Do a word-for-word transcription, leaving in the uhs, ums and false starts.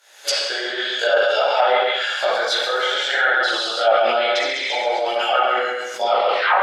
Figured that the height of its first appearance was about ninety or one hundred